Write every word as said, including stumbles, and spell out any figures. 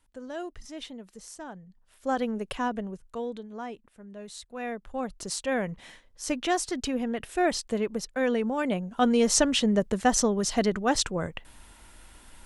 The low position of the sun, flooding the cabin with golden light from those square ports astern, suggested to him at first that it was early morning, on the assumption that the vessel was headed westward.